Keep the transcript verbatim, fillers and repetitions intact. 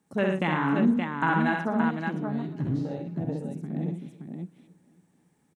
close down. Close down. Um, and that's where I'm, um, and that's where I'm actually, my business partner.